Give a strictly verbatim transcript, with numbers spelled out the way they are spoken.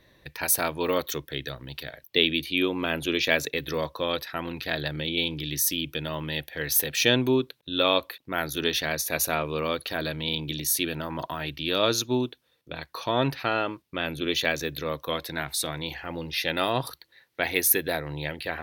تصورات رو پیدا میکرد. دیوید هیوم منظورش از ادراکات همون کلمه انگلیسی به نام پرسپشن بود. لاک منظورش از تصورات کلمه انگلیسی به نام آیدیاز بود و کانت هم منظورش از ادراکات نفسانی همون شناخت و حس درونی هم که